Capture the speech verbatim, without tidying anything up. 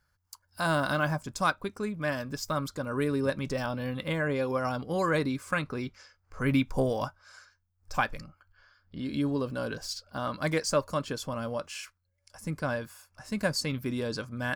Uh, and I have to type quickly. Man, this thumb's going to really let me down in an area where I'm already, frankly, pretty poor typing. You you will have noticed. Um, I get self-conscious when I watch. I think I've I think I've seen videos of Matt